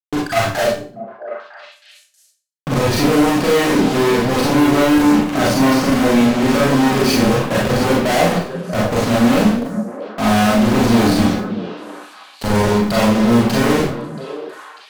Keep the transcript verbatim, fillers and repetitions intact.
ছিল বলতে যে প্রথম বিভাগ আসমা বিভাগের মধ্যে ছিল একটা ছিল প্যাড প্রথম নামে দুটো জিওসি। তো তার মধ্যে